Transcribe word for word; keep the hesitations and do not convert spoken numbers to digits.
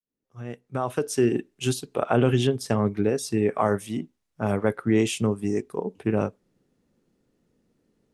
Ouais. Ben, en fait, c'est, je sais pas, à l'origine, c'est anglais, c'est R V, euh, Recreational Vehicle. Puis là,